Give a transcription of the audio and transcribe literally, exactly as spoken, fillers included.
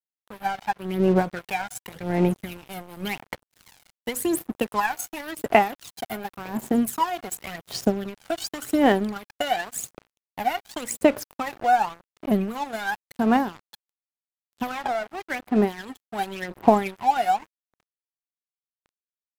without having any rubber gasket or anything in the neck. This is, the glass here is etched, and the glass inside is etched. So when you push this in like this, it actually sticks quite well and will not come out. However, I would recommend when you're pouring oil